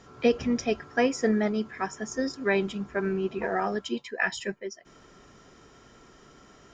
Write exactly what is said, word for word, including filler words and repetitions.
It can take place in many processes ranging from meteorology to astrophysics.